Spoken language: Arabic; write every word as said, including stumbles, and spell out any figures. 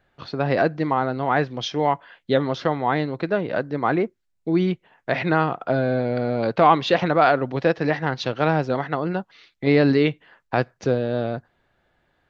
الشخص ده هيقدم على ان هو عايز مشروع، يعمل مشروع معين وكده يقدم عليه. واحنا آه طبعا مش احنا بقى، الروبوتات اللي احنا هنشغلها زي ما احنا قلنا هي اللي ايه، هت